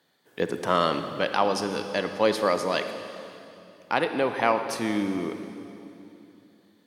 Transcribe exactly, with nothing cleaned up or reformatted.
at the time, but I was at a, at a place where I was like, I didn't know how to